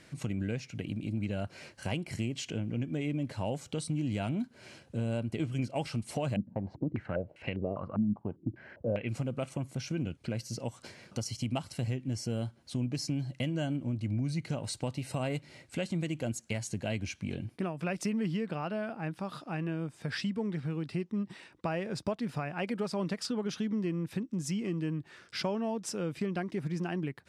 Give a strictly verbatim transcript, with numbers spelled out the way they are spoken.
von ihm löscht oder eben irgendwie da reingrätscht. Und nimmt man eben in Kauf, dass Neil Young, äh, der übrigens auch schon vorher ein Spotify-Fan war, aus anderen Gründen, äh, eben von der Plattform verschwindet. Vielleicht ist es auch, dass sich die Machtverhältnisse so ein bisschen ändern und die Musiker auf Spotify vielleicht nicht mehr die ganz erste Geige spielen. Genau, vielleicht sehen wir hier gerade einfach eine Verschiebung der Prioritäten bei Spotify. Eike, du hast auch einen Text drüber geschrieben, den finden Sie in den Shownotes. Äh, vielen Dank dir für diesen Einblick.